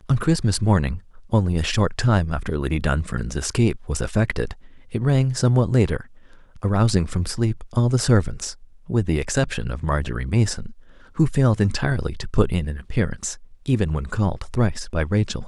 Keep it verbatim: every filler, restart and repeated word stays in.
On Christmas morning, only a short time after Lady Dunfern's escape was effected, it rang somewhat later, arousing from sleep all the servants, with the exception of Marjorie Mason, who failed entirely to put in an appearance, even when called thrice by Rachel.